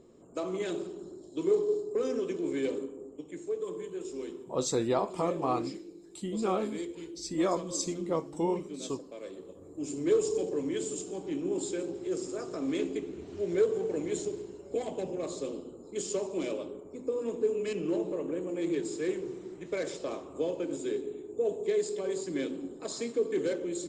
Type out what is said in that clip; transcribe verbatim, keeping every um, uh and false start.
da minha, do meu plano de governo, do que foi dois mil e dezoito. Altså Japan, man, China, Siam, Singapur. Os meus compromissos continuam sendo exatamente o meu compromisso com a população e só com ela. Então eu não tenho o menor problema nem receio de prestar, volto a dizer, qualquer esclarecimento, assim que eu tiver conhecimento.